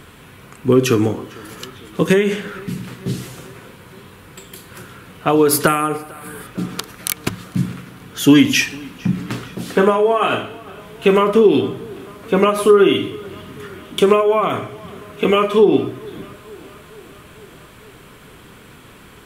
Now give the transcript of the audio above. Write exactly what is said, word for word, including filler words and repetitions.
virtual mode. Okay, I will start switch. Camera one, camera two, camera three, camera one, camera two.